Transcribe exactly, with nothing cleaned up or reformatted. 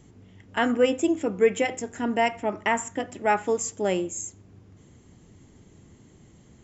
I'm waiting for Bridgette to come back from Ascott Raffles Place